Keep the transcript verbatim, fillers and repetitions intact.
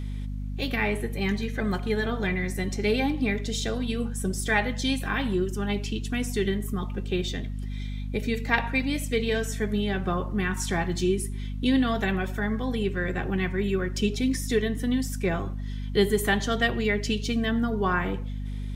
Hey guys, it's Angie from Lucky Little Learners, and today I'm here to show you some strategies I use when I teach my students multiplication. If you've caught previous videos from me about math strategies, you know that I'm a firm believer that whenever you are teaching students a new skill, it is essential that we are teaching them the why